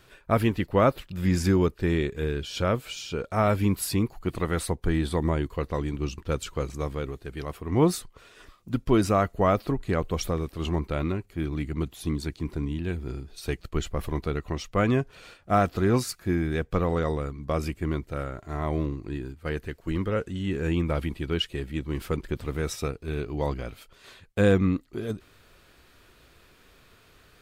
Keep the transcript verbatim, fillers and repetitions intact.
A vinte e quatro, de Viseu até uh, Chaves. A A vinte e cinco, que atravessa o país ao meio, corta ali em duas metades, quase de Aveiro até Vila Formoso. Depois a A quatro, que é a autoestrada transmontana, que liga Matosinhos a Quintanilha, segue depois para a fronteira com a Espanha. A A treze, que é paralela basicamente à A um e vai até Coimbra. E ainda a A vinte e dois, que é a Via do Infante, que atravessa uh, o Algarve. Um,